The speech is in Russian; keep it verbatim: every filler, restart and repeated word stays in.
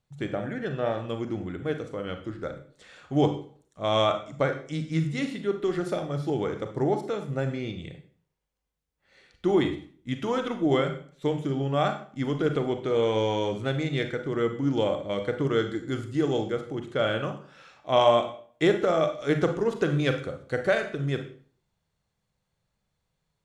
что и там люди на, на выдумывали, мы это с вами обсуждали. Вот. И, и здесь идет то же самое слово, это просто знамение. То есть, и то, и другое, Солнце и Луна, и вот это вот э, знамение, которое было, э, которое сделал Господь Каину, э, это, это просто метка, какая-то метка.